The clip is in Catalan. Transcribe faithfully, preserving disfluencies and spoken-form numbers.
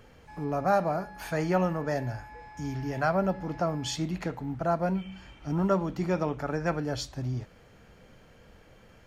La baba feia la novena i li anaven a portar un ciri que compraven en una botiga del carrer de Ballesteria.